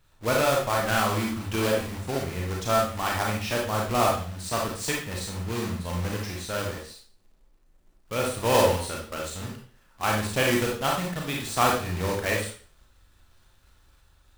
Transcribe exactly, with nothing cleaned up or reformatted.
Whether by now you can do anything for me in return for my having shed my blood and suffered sickness and wounds on military service. First of all, said the President, I must tell you that nothing can be decided in your case